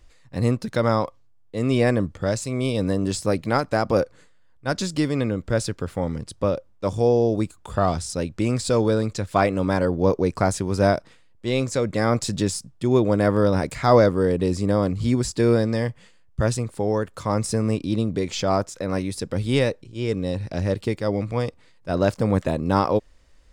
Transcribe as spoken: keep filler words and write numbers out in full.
and him to come out in the end impressing me, and then just like not that, but not just giving an impressive performance, but the whole week across, like being so willing to fight no matter what weight class it was at, being so down to just do it whenever, like however it is, you know, and he was still in there pressing forward constantly, eating big shots. And like you said, bro, he had, he had a head kick at one point that left him with that not open.